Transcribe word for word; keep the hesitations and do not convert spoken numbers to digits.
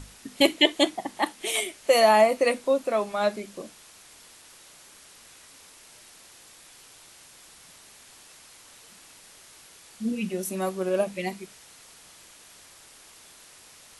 Te da estrés postraumático. Uy, yo sí me acuerdo de las penas que...